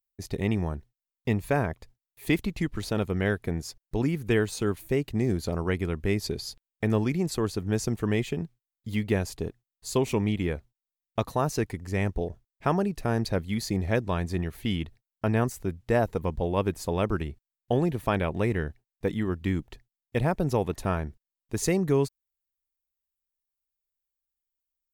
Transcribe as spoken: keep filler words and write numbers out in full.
to anyone. In fact, fifty-two percent of Americans believe they're served fake news on a regular basis, and the leading source of misinformation? You guessed it, social media. A classic example, how many times have you seen headlines in your feed announce the death of a beloved celebrity, only to find out later that you were duped? It happens all the time. The same goes